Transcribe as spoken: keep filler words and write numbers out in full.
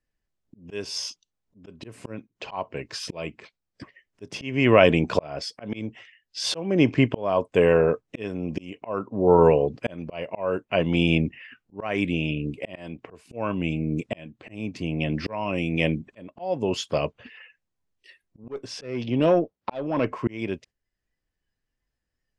this the different topics, like the T V writing class. I mean, so many people out there in the art world, and by art, I mean writing and performing and painting and drawing and, and all those stuff, would say, you know, I want to create a